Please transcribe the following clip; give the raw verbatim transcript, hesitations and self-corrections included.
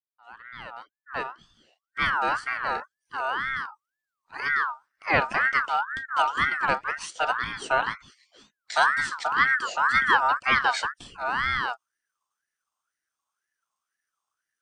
Dolayısıyla gördüğüm gibi onları bırakmak istedikten sonra kendi fikirlerini, düşüncelerini paylaşıp